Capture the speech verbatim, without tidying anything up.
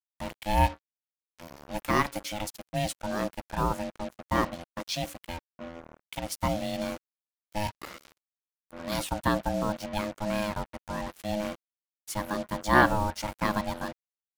perché le carte ci restituiscono anche prove inconfutabili, pacifiche, cristalline, che non è soltanto un oggi bianco-nero che poi alla fine si avvantaggiava o cercava di avvantaggiare